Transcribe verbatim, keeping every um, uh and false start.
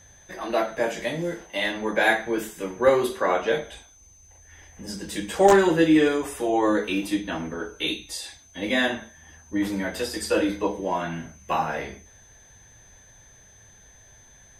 I'm Doctor Patrick Engler, and we're back with the ROSE project. This is the tutorial video for Etude number eight. And again, we're using the Artistic Studies Book one by